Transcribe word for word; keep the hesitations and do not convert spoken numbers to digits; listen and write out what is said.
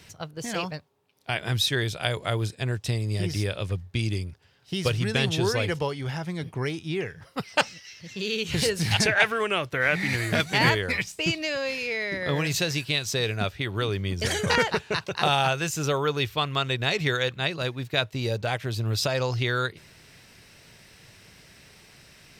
of the you statement. I, I'm serious. I, I was entertaining the he's, idea of a beating. He's but he really benches worried like, about you having a great year. He is. To everyone out there, Happy New Year. Happy, Happy New Year. Happy New Year. And when he says he can't say it enough, he really means Isn't it. That? uh, this is a really fun Monday night here at Nightlight. We've got the uh, Doctors in Recital here.